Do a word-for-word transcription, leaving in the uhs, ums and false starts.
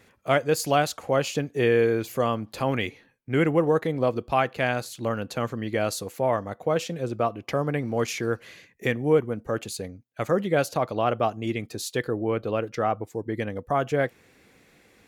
All right, this last question is from Tony. New to woodworking, love the podcast, learned a ton from you guys so far. My question is about determining moisture in wood when purchasing. I've heard you guys talk a lot about needing to sticker wood to let it dry before beginning a project.